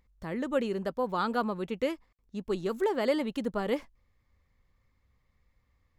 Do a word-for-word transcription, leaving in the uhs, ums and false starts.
தள்ளுபடி இருந்தப்போ வாங்காம விட்டுட்டு இப்போ எவ்ளோ வெலைல விக்குது பாரு.